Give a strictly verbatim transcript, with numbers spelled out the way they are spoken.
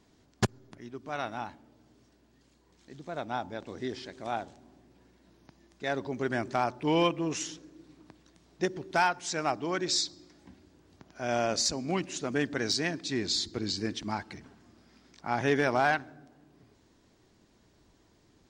E do Paraná. E do Paraná, Beto Richa, é claro. Quero cumprimentar a todos, deputados, senadores, uh, são muitos também presentes, presidente Macri, a revelar